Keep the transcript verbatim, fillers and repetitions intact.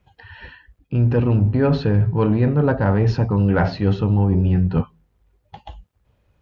interrumpióse volviendo la cabeza con gracioso movimiento.